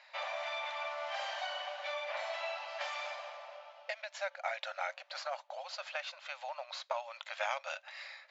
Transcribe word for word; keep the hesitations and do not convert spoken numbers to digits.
Im Bezirk Altona gibt es noch große Flächen für Wohnungsbau und Gewerbe.